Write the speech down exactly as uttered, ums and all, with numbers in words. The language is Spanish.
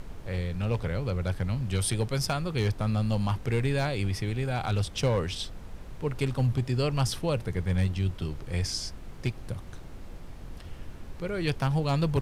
Eh, no lo creo, de verdad que no. Yo sigo pensando que ellos están dando más prioridad y visibilidad a los shorts, porque el competidor más fuerte que tiene YouTube es TikTok. Pero ellos están jugando por